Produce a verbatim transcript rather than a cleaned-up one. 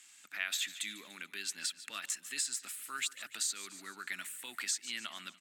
the past who do own a business, but this is the first episode where we're going to focus in on the